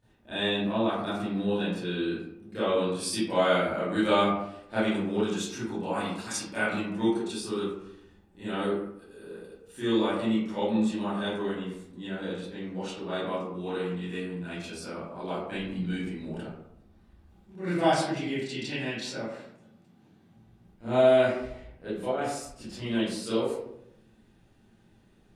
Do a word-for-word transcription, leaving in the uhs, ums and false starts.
And I like nothing more than to go and just sit by a, a river, having the water just trickle by in classic babbling brook. It just sort of, you know, uh, feel like any problems you might have or any, you know, they're just being washed away by the water and you're there in nature. So I like being in moving water. What advice would you give to your teenage self? Uh, advice to teenage self?